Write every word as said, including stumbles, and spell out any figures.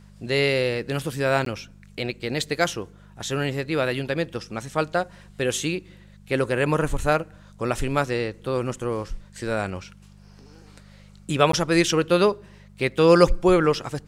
de, de nuestros ciudadanos, en que en este caso, a ser una iniciativa de ayuntamientos, no hace falta, pero sí que lo queremos reforzar con las firmas de todos nuestros ciudadanos. Y vamos a pedir, sobre todo, que todos los pueblos afectados